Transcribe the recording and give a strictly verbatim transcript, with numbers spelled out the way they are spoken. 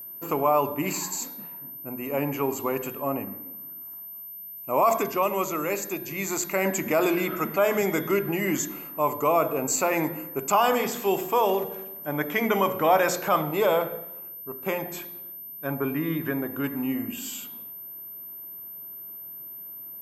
the wild beasts, and the angels waited on him. Now after John was arrested, Jesus came to Galilee proclaiming the good news of God and saying, the time is fulfilled and the kingdom of God has come near. Repent and believe in the good news.